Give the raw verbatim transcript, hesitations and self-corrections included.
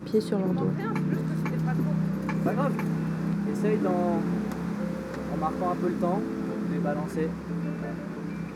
Pied sur leur dos. C'est pas grave. Essaye d'en... en marquant un peu le temps de les balancer.